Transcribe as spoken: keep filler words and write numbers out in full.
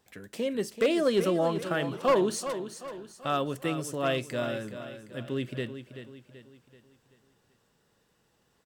Candice Bailey is a longtime host uh, with things like, uh, I believe he did